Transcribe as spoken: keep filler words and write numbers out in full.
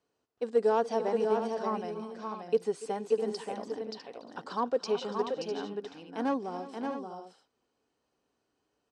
If the gods have anything in common, it's a sense of entitlement, a competition between them, and a love and a love.